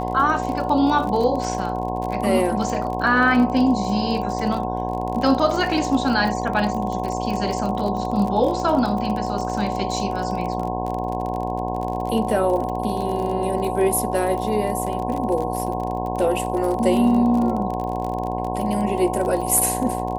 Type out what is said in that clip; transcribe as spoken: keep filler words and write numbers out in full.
Ah, fica como uma bolsa. É como é. Você... Ah, entendi. Você não... Então, todos aqueles funcionários que trabalham em centro de pesquisa, eles são todos com bolsa ou não? Tem pessoas que são efetivas mesmo? Então, em universidade é sempre bolsa. Então, tipo, não tem, hum. tem nenhum direito trabalhista.